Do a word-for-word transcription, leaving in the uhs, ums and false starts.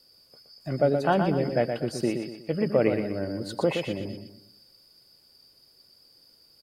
And by the time he went back to his seat, everybody in the room was questioning him.